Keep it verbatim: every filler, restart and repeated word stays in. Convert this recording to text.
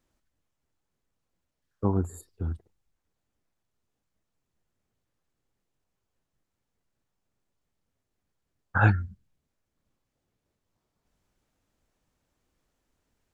そうですよね。はい。